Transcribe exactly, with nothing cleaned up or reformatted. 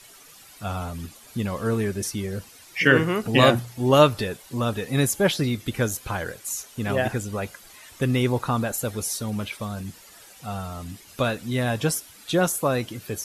um, you know, earlier this year. Sure. Mm-hmm. Loved, yeah. loved it. Loved it. And especially because pirates, you know, yeah. because of like the naval combat stuff was so much fun. Um, but yeah, just, just like if it's